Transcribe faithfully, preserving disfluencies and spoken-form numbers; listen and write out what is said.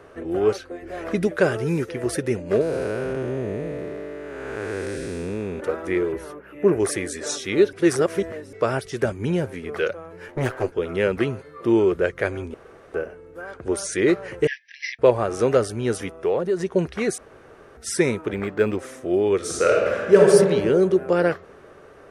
e do carinho que você demonstra a Deus por você existir, fez parte da minha vida, me acompanhando em toda a caminhada. Você é a principal razão das minhas vitórias e conquistas, sempre me dando força e auxiliando para